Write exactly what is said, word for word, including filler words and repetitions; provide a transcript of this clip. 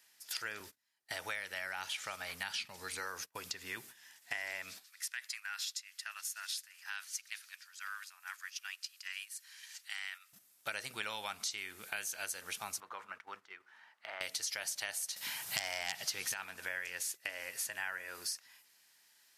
through uh, where they're at from a National Reserve point of view. Um, I'm expecting that to tell us that they have significant reserves on average ninety days. Um, but I think we'll all want to, as as a responsible government would do, uh, to stress test, uh, to examine the various uh, scenarios.